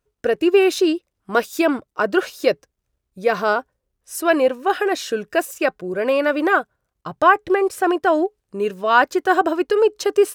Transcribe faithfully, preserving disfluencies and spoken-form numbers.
प्रतिवेशी मह्यम् अद्रुह्यत्, यः स्वनिर्वहणशुल्कस्य पूरणेन विना अपार्टमेण्ट् समितौ निर्वाचितः भवितुम् इच्छति।